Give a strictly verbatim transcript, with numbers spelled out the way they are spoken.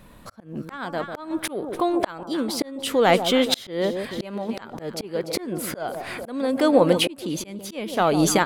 很大的帮助，工党应声出来支持联盟党的这个政策，能不能跟我们具体先介绍一下？